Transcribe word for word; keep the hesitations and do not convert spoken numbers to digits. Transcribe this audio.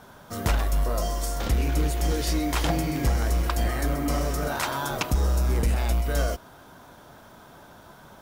Eagles pushing keys, Phantom of the Opera. Get hacked up.